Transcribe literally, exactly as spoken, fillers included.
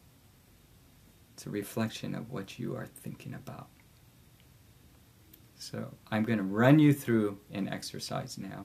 It's a reflection of what you are thinking about. So I'm going to run you through an exercise now.